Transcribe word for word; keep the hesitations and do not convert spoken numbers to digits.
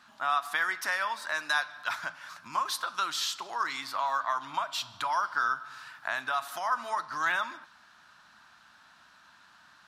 uh, fairy tales, and that most of those stories are, are much darker and uh, far more grim.